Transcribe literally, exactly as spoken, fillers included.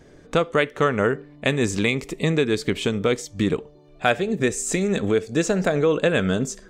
top right corner and is linked in the description box below. Having this scene with disentangled elements